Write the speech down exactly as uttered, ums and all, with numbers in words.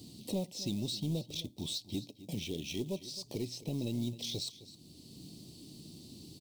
Tak si musíme připustit, že život s Kristem není třesku.